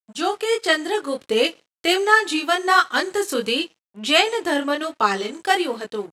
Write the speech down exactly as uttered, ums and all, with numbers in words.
જો કે ચંદ્રગુપ્તે તેમના જીવનના અંત સુધી જૈન ધર્મનું પાલન કર્યું હતું.